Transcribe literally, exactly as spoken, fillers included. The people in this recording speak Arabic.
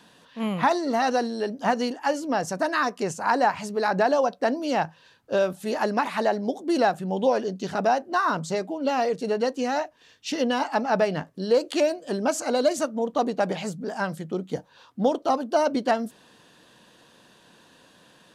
هل هذا هذه الأزمة ستنعكس على حزب العدالة والتنمية في المرحلة المقبلة في موضوع الانتخابات؟ نعم، سيكون لها ارتداداتها شئنا أم أبينا، لكن المسألة ليست مرتبطة بحزب الآن في تركيا، مرتبطة بتنفيذ